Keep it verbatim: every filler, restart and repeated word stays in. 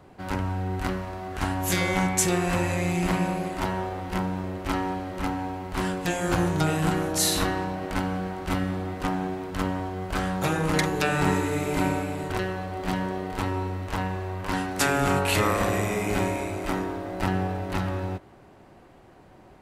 The day you went away, decay.